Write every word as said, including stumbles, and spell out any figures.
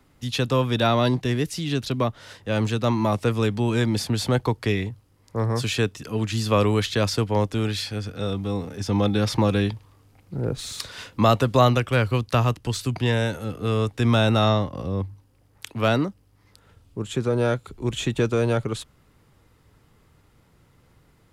týče toho vydávání těch věcí, že třeba, já vím, že tam máte v labelu i, myslím, že jsme Koky, aha. což je O G z Varu, ještě já si ho pamatuju, když byl Izomandias mladý. Yes. Máte plán takhle jako tahat postupně uh, ty jména uh, ven? Určitě, nějak, určitě to je nějak roz...